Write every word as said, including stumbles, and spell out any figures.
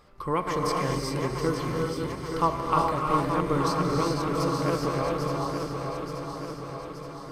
Corruption scandals in Turkey. Top A K P members and relatives of Erdogan.